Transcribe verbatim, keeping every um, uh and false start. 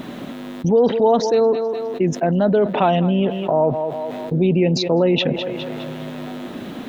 Wolf Wassail is another pioneer of video installation.